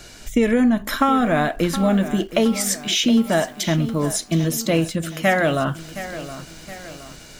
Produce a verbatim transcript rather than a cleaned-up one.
Thirunakara is one of the ace Shiva temples in the state of Kerala.